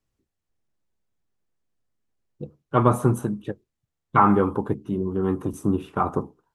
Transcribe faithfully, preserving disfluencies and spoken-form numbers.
È abbastanza, cioè, cambia un pochettino ovviamente il significato.